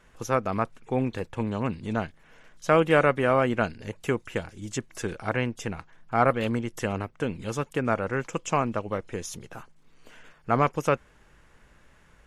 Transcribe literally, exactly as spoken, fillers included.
포사 남아공 대통령은 이날 사우디아라비아와 이란, 에티오피아, 이집트, 아르헨티나, 아랍에미리트 연합 등 여섯 개 나라를 초청한다고 발표했습니다. 라마포사